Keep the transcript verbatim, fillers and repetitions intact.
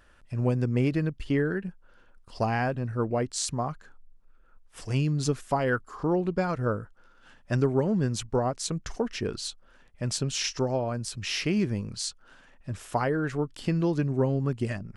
And when the maiden appeared, clad in her white smock, flames of fire curled about her, and the Romans brought some torches and some straw and some shavings, and fires were kindled in Rome again.